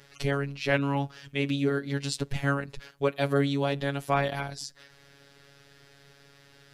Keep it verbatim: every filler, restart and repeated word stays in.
care in general. Maybe you're you're just a parent, whatever you identify as.